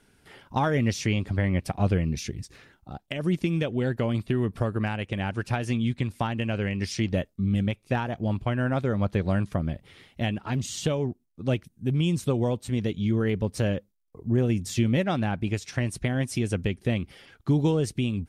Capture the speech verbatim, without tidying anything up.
our industry and comparing it to other industries. Uh, everything that we're going through with programmatic and advertising, you can find another industry that mimicked that at one point or another and what they learned from it. And I'm so like, it means the world to me that you were able to really zoom in on that, because transparency is a big thing. Google is being